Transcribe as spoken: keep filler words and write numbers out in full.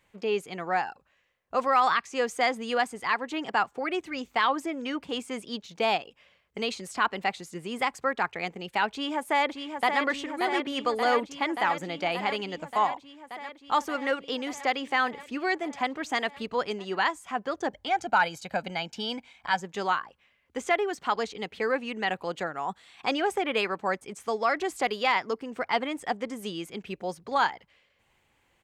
days in a row. Overall, Axios says the U S is averaging about forty-three thousand new cases each day. The nation's top infectious disease expert, Doctor Anthony Fauci, has said that number should really be below ten thousand a day heading into the fall. Also of note, a new study found fewer than ten percent of people in the U S have built up antibodies to COVID nineteen as of July. The study was published in a peer-reviewed medical journal, and U S A Today reports it's the largest study yet looking for evidence of the disease in people's blood.